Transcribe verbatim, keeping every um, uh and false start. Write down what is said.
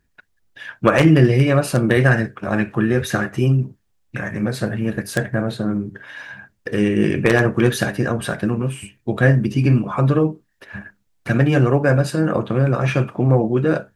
مع ان اللي هي مثلا بعيدة عن عن الكلية بساعتين. يعني مثلا هي كانت ساكنة مثلا آه، بعيدة عن الكلية بساعتين أو ساعتين ونص، وكانت بتيجي المحاضرة تمانية إلا ربع مثلا أو تمانية إلا عشرة تكون موجودة.